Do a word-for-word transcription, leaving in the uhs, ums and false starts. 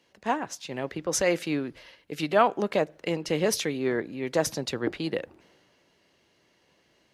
the past. You know, people say if you if you don't look at into history, you're you're destined to repeat it.